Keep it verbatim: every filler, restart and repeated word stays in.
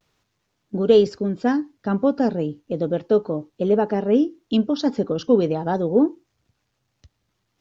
Gure hizkuntza kanpotarrei edo bertoko elebakarrei inposatzeko eskubidea badugu?